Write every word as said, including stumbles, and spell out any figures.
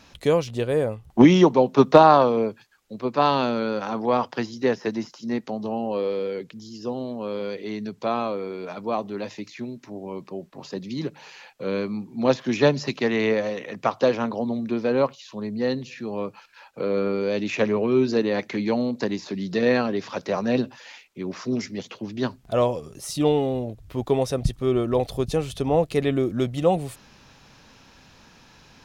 cœur, je dirais. Oui, on, on peut pas, euh, on peut pas euh, avoir présidé à sa destinée pendant euh, dix ans euh, et ne pas euh, avoir de l'affection pour pour pour cette ville. Euh, moi, ce que j'aime, c'est qu'elle est, elle, elle partage un grand nombre de valeurs qui sont les miennes. Sur, euh, elle est chaleureuse, elle est accueillante, elle est solidaire, elle est fraternelle. Et au fond, je m'y retrouve bien. Alors, si on peut commencer un petit peu l'entretien, justement, quel est le, le bilan que vous faites ?